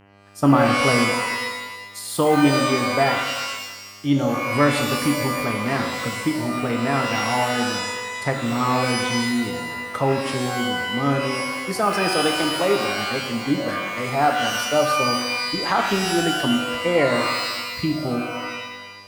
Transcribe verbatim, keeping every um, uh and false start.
somebody played so many years back, you know, versus the people who play now. Because the people who play now got all the technology and coaches and money. You see what I'm saying? So they can play better. They can do better. They have that stuff. So how can you really compare people